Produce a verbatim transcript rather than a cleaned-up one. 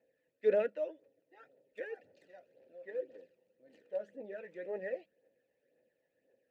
Good hunt though? Yeah. Good? Yeah. No, good. Good. Dustin, you had a good one, hey?